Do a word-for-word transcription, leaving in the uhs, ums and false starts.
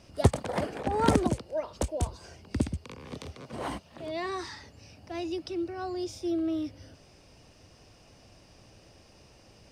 Yeah, on the rock wall. Yeah, guys, you can probably see me